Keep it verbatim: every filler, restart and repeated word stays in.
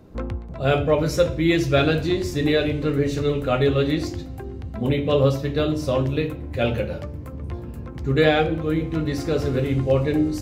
I am Professor P S Banerjee, Senior Interventional Cardiologist, Manipal Hospital, Salt Lake, Calcutta. Today I am going to discuss a very important